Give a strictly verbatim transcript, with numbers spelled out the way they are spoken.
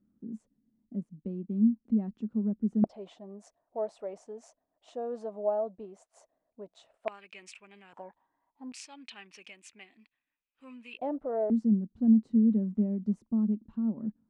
as bathing, theatrical representations, horse races, shows of wild beasts, which fought against one another, and sometimes against men, whom the emperors, in the plenitude of their despotic power,